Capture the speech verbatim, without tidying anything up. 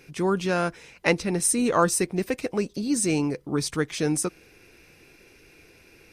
Georgia and Tennessee are significantly easing restrictions.